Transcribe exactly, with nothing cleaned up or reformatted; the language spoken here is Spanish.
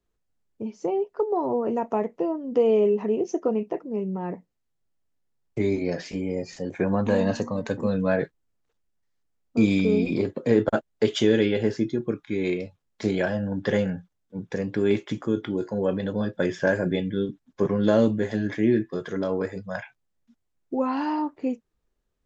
Ese es como la parte donde el río se conecta con el mar. Sí, así es. El río Magdalena se conecta con Ah, el mar ok. y es, es ba- es chévere ir a ese sitio porque te llevan en un tren, un tren turístico, tú ves como vas viendo con el paisaje, vas viendo, por un lado ves el río y por otro lado ves el mar. ¡Wow!